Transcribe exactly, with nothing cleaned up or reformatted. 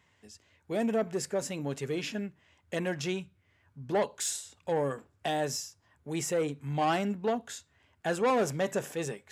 We ended up discussing motivation, energy, blocks, or as we say, mind blocks, as well as metaphysics.